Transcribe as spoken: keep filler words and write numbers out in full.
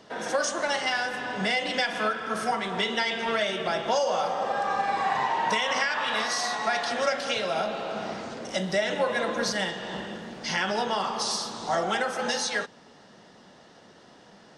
First, we're going to have Mandy Meffert performing Midnight Parade by Boa, then Happiness by Kimura Kayla, and then we're going to present Pamela Moss, our winner from this year.